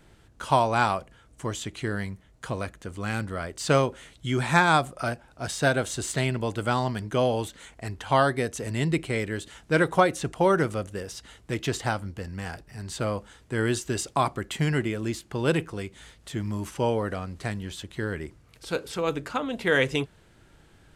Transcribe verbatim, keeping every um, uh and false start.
call out for securing collective land rights. So you have a, a set of sustainable development goals and targets and indicators that are quite supportive of this. They just haven't been met. And so there is this opportunity, at least politically, to move forward on tenure security. So, so the commentary, I think,